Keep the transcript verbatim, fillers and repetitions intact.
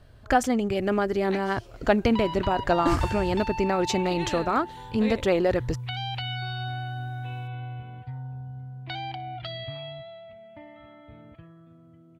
பாட்காஸ்ட்டில் நீங்கள் என்ன மாதிரியான கண்டென்ட் எதிர்பார்க்கலாம், அப்புறம் என்னை பற்றின ஒரு சின்ன இன்ட்ரோ தான் இந்த ட்ரெய்லர் எபிசோட்.